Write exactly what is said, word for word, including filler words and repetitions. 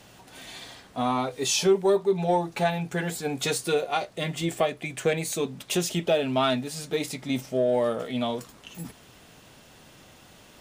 Uh, it should work with more Canon printers than just the M G fifty-three twenty, so just keep that in mind. This is basically for, you know,